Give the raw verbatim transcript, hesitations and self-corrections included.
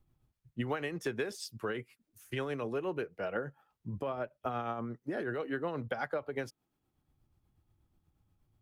you went into this break feeling a little bit better, but um, yeah, you're go- you're going back up against